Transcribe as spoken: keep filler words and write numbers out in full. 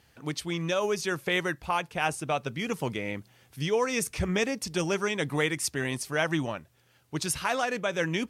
which we know is your favorite podcast about the beautiful game, Vuori is committed to delivering a great experience for everyone, which is highlighted by their new